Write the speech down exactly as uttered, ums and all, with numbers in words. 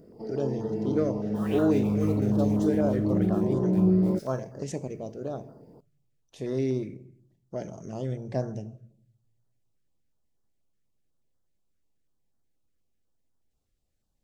caricaturas del estilo, uy, uno que me gusta mucho era el Correcamino. Bueno, esa caricatura, sí, bueno, a mí me encantan.